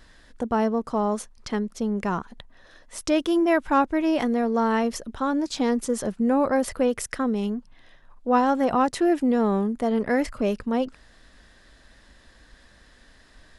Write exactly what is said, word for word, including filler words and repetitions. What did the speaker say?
the Bible calls tempting God, staking their property and their lives upon the chances of no earthquakes coming, while they ought to have known that an earthquake might